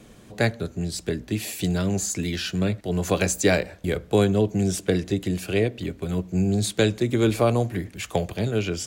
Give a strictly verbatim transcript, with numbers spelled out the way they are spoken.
Tant que notre municipalité finance les chemins pour nos forestières. Il n'y a pas une autre municipalité qui le ferait, puis il n'y a pas une autre municipalité qui veut le faire non plus. Je comprends, là, je